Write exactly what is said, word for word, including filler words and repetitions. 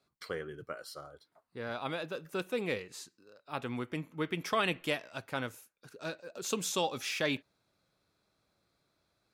clearly the better side. Yeah, I mean, the, the thing is, Adam, we've been we've been trying to get a kind of uh, some sort of shape